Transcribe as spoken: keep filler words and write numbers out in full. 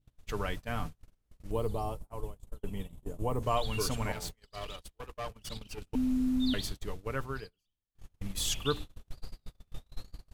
to write down. What about, how do I start a meeting? Yeah. What about when First someone asks me about us? What about when someone says, what prices do you have? Whatever it is. And you script